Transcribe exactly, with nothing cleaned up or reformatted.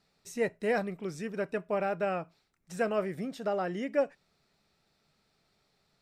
esse eterno, inclusive, da temporada dezenove vinte da La Liga.